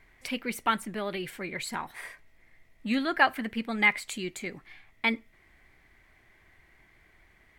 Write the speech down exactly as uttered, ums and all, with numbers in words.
take responsibility for yourself. You look out for the people next to you too. And